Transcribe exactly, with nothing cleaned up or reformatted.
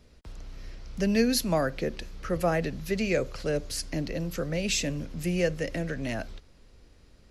The news market provided video clips and information via the Internet.